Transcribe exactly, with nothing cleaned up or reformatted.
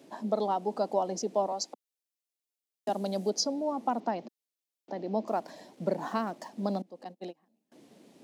berlabuh ke koalisi poros. Menyebut semua partai Demokrat berhak menentukan pilihan.